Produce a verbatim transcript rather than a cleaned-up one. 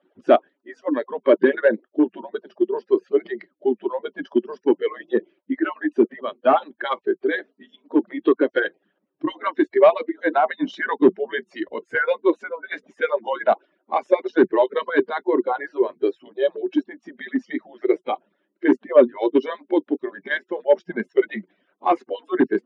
za izvorna grupa Derven, Kulturno-umetničko društvo Svrljig, Kulturno-umetničko društvo Beloinje, igraonica Divan dan, kafe Tref i Inkognito kafe. Program festivala bio je namenjen širokoj publici od sedam do sedamdeset sedam godina, a sadržaj programa je tako organizovan da su u njemu učesnici bili svih uzrasta. Festival je održan pod pokroviteljstvom opštine Svrljig, a sponzori festivala